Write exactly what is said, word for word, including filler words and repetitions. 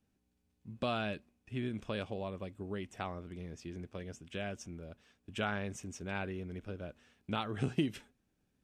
but he didn't play a whole lot of like great talent at the beginning of the season. They played against the Jets and the, the Giants, Cincinnati, and then he played that not really